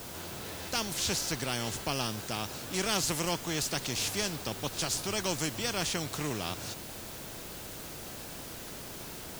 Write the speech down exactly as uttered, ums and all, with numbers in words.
Tam wszyscy grają w palanta i raz w roku jest takie święto, podczas którego wybiera się króla.